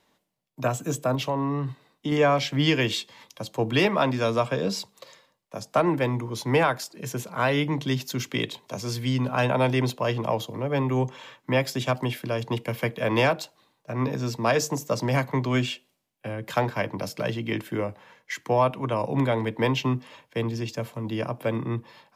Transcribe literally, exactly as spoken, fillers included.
das ist dann schon eher schwierig. Das Problem an dieser Sache ist, dass dann, wenn du es merkst, ist es eigentlich zu spät. Das ist wie in allen anderen Lebensbereichen auch so. Ne? Wenn du merkst, ich habe mich vielleicht nicht perfekt ernährt, dann ist es meistens das Merken durch äh, Krankheiten. Das Gleiche gilt für Sport oder Umgang mit Menschen, wenn die sich da von dir abwenden.